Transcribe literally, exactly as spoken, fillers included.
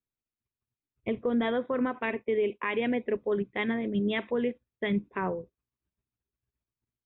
El condado forma parte del área metropolitana de Minneapolis-Saint Paul.